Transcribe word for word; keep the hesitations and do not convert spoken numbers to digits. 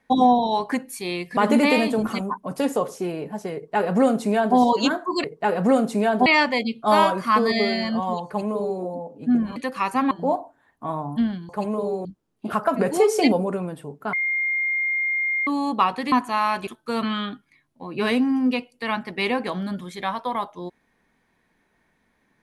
어, 그치. 마드리드는 근데 좀 이제 강, 어쩔 수 없이 사실, 야, 야, 물론 중요한 어, 도시지만, 입국을 야, 야, 물론 중요한 도시, 해야 어, 되니까 입국을, 가는 어, 도시고, 경로이긴 음, 애들 가자마자, 하고, 어, 음, 경로, 이고, 각각 그리고 며칠씩 머무르면 좋을까? 또 마드리드 하자 조금 어, 여행객들한테 매력이 없는 도시라 하더라도